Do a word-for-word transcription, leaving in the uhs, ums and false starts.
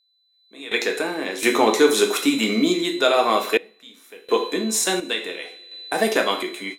Mais avec le temps, ce vieux compte-là vous a coûté des milliers de dollars en frais, puis vous ne faites pas une scène d'intérêt. Avec la banque Q,